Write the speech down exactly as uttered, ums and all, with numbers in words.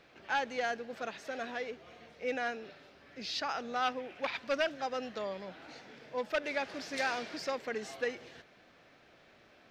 aad iyo aad ugu faraxsanahay inaan insha Allah wax badan qaban doono oo fadhiga kursiga aan ku soo fadhiistay